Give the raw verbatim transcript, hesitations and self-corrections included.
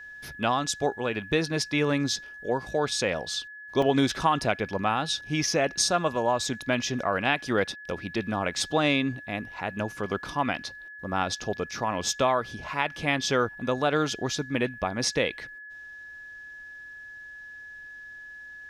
non-sport related business dealings, or horse sales. Global News contacted Lamaze. He said some of the lawsuits mentioned are inaccurate, though he did not explain and had no further comment. Lamaze told the Toronto Star he had cancer and the letters were submitted by mistake.